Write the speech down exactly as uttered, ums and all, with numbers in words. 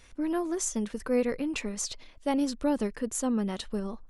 Renaud listened with greater interest than his brother could summon at will.